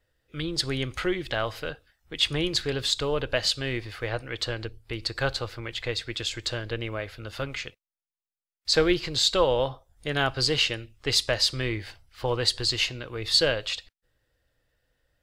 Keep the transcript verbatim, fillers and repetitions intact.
means we improved alpha, which means we'll have stored a best move if we hadn't returned a beta cutoff, in which case we just returned anyway from the function. So we can store in our position this best move for this position that we've searched.